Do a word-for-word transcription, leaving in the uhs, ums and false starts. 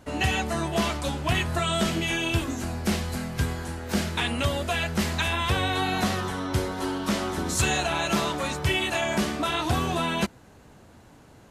Never walk away from you. I know that I said I'd always be there my whole life.